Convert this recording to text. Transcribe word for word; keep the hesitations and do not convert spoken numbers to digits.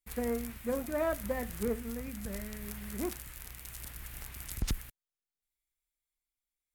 Say, don't you have that grizzly bear?